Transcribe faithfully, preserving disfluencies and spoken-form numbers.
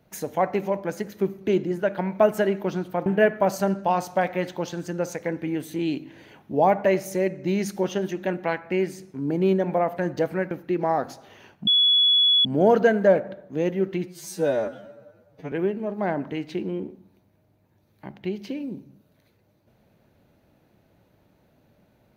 So forty-four plus six, fifty. These are the compulsory questions for one hundred percent pass package questions in the second P U C. What I said, these questions you can practice many number of times, definitely fifty marks. More than that, where you teach, uh, Praveen Verma, I am teaching, I am teaching.